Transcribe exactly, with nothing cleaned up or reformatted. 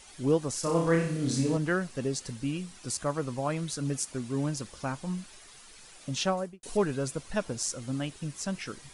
Will the celebrated New Zealander that is to be discover the volumes amidst the ruins of Clapham? And shall I be quoted as the Pepys of the nineteenth century?